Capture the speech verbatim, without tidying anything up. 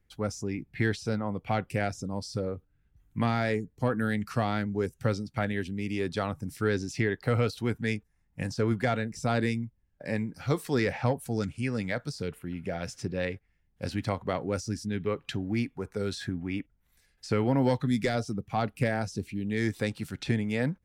Wesley Pearson on the podcast, and also my partner in crime with Presence Pioneers and Media, Jonathan Frizz, is here to co-host with me. And so we've got an exciting and hopefully a helpful and healing episode for you guys today as we talk about Wesley's new book, To Weep with Those Who Weep. So I want to welcome you guys to the podcast. If you're new, thank you for tuning in.